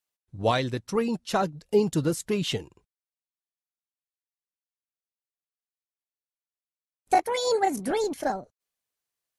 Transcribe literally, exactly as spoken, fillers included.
while the train chugged into the station. The train was dreadful.